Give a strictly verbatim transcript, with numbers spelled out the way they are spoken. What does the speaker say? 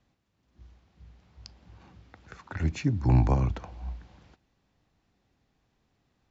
включи бумбарду